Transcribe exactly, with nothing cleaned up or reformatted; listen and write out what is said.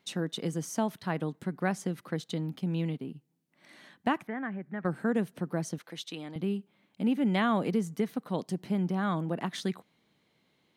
Church is a self-titled progressive Christian community. Back then, I had never heard of progressive Christianity, and even now, it is difficult to pin down what actually